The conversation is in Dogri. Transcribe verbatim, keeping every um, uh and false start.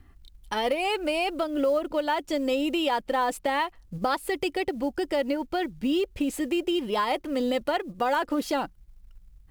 अरे, में बंगलोर कोला चेन्नई दी यात्रा आस्तै बस्स टिकट बुक करने उप्पर बीह् फीसदी दी रियायत मिलने पर बड़ा खुश आं।